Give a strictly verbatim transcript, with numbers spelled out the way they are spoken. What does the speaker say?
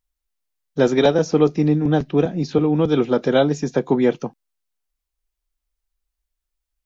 Las gradas solo tienen una altura y solo uno de los laterales está cubierto.